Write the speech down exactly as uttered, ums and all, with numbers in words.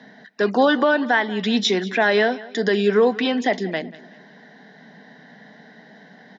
the Goulburn Valley region prior to the European settlement.